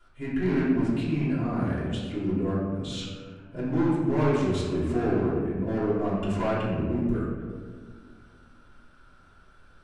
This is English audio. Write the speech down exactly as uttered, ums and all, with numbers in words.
He peered with keen eyes through the darkness, and moved noiselessly forward in order not to frighten the weeper.